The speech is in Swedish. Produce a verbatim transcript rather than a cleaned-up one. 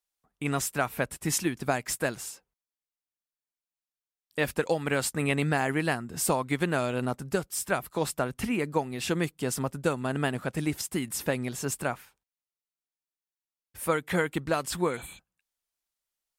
innan straffet till slut verkställs. Efter omröstningen i Maryland sa guvernören att dödsstraff kostar tre gånger så mycket som att döma en människa till livstidsfängelsestraff. För Kirk Bloodsworth